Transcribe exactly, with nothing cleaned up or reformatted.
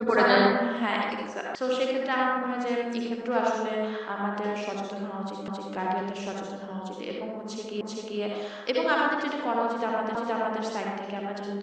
পড়ে যায়। হ্যাঁ, এক্সাক্ট। তো সেক্ষেত্রে আমার মনে হয় যে এক্ষেত্রেও আসলে আমাদের সচেতন হওয়া উচিত, উচিত গার্ডিয়ানদের সচেতন হওয়া উচিত এবং হচ্ছে গিয়ে হচ্ছে গিয়ে এবং আমাদের যেটা করা উচিত আমাদের যেটা আমাদের সাইড থেকে আমরা যেহেতু